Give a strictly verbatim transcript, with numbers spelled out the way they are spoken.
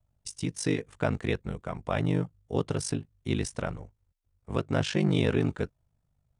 инвестиции в конкретную компанию, отрасль или страну. В отношении рынка